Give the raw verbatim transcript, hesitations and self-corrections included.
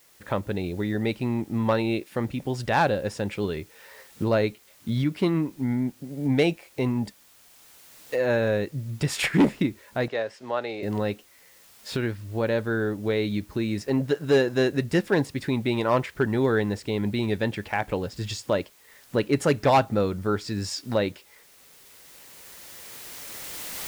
company where you're making money from people's data, essentially. Like, you can m make and uh, distribute, I guess, money in like sort of whatever way you please. And the, the the the difference between being an entrepreneur in this game and being a venture capitalist is just like like it's like God mode versus like